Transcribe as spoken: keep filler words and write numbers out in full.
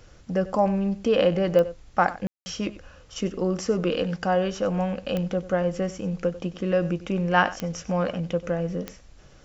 The committee added the partnership should also be encouraged among enterprises, in particular between large and small enterprises.